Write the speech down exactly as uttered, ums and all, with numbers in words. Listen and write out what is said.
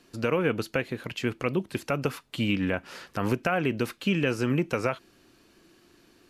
здоров'я, безпеки харчових продуктів та довкілля. Там в Італії довкілля, землі та захисту